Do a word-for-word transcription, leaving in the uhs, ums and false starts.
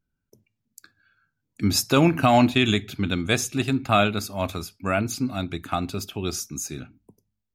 Im Stone County liegt mit dem westlichen Teil des Ortes Branson ein bekanntes Touristenziel.